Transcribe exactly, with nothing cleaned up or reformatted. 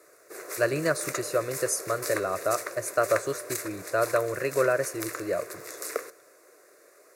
La linea successivamente smantellata è stata sostituita da un regolare servizio di autobus.